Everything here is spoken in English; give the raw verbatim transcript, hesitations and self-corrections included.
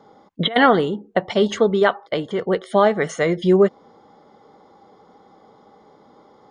Generally, a page will be updated with five or so viewers.